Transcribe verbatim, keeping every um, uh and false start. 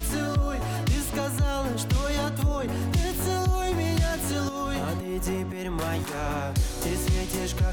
Целуй, ты сказала, что я твой. Ты целуй меня, целуй, а ты теперь моя. Ты светишь как